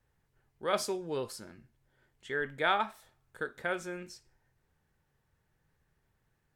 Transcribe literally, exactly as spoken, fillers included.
Russell Wilson, Jared Goff, Kirk Cousins,